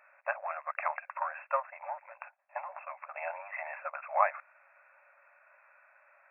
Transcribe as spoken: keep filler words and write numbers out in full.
That would have accounted for his stealthy movement, and also for the uneasiness of his wife.